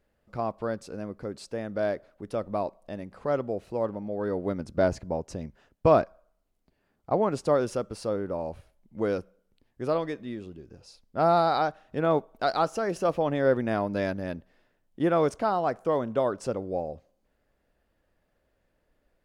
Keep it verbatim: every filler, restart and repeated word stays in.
conference, and then with Coach Stanback, we talk about an incredible Florida Memorial women's basketball team. But I wanted to start this episode off with, because I don't get to usually do this. Uh, I, you know, I, I say stuff on here every now and then, and, you know, it's kind of like throwing darts at a wall.